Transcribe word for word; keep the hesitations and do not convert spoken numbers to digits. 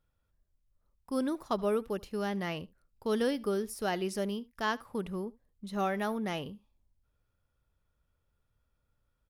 কোনো খবৰো পঠিওৱা নাই কলৈ গল ছোৱালীজনী কাক সুধো ঝৰ্ণাও নাই